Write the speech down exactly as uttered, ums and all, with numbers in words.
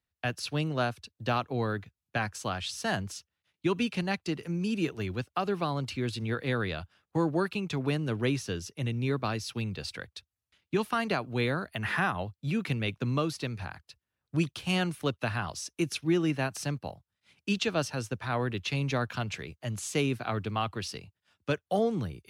at swingleft.org backslash sense, you'll be connected immediately with other volunteers in your area who are working to win the races in a nearby swing district. You'll find out where and how you can make the most impact. We can flip the House. It's really that simple. Each of us has the power to change our country and save our democracy, but only